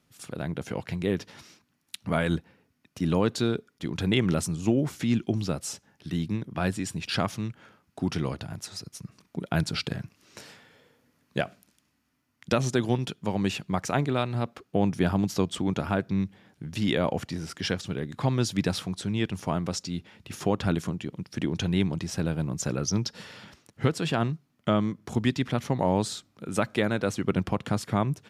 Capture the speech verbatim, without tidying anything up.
verlangen dafür auch kein Geld, weil die Leute, die Unternehmen lassen so viel Umsatz liegen, weil sie es nicht schaffen, gute Leute einzusetzen, gut einzustellen. Ja, das ist der Grund, warum ich Max eingeladen habe, und wir haben uns dazu unterhalten, wie er auf dieses Geschäftsmodell gekommen ist, wie das funktioniert und vor allem, was die, die Vorteile für die, für die Unternehmen und die Sellerinnen und Seller sind. Hört es euch an, ähm, probiert die Plattform aus, sagt gerne, dass ihr über den Podcast kamt.